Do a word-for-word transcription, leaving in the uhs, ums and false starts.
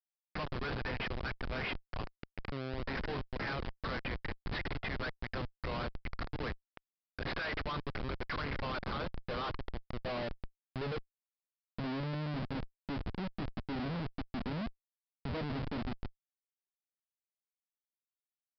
from the residential activation fund for the affordable housing project at sixty-two McDonald Drive, Cooley. The stage one will deliver twenty-five homes that are by limit.